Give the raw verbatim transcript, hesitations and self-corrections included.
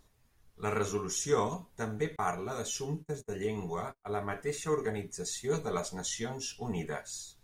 La resolució també parla d'assumptes de llengua a la mateixa Organització de les Nacions Unides.